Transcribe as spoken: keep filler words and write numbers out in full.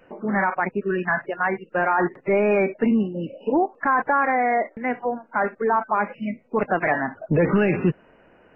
punerea Partidului Național Liberal de prim-ministru. Ca atare ne vom calcula pașii în scurtă vreme. Deci nu există